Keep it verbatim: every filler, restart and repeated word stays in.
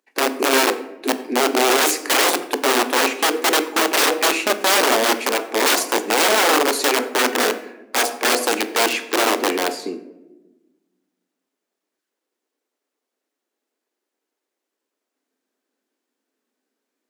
Então, nesse caso que tu perguntou, acho que eu teria que comprar peixe em pé, né? Tirar postas dela, ou você já compra as postas de peixe prontas já assim?